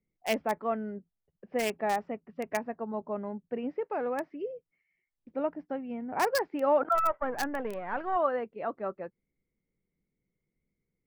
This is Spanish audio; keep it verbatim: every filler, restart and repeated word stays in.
está con, se, ca- se, se casa como con un príncipe o algo así. Esto es lo que estoy viendo. Algo así, o no, no, pues ándale, algo de que, ok, ok, ok.